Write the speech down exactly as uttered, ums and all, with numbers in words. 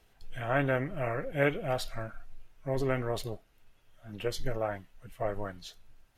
Behind them are Ed Asner, Rosalind Russell and Jessica Lange with five wins.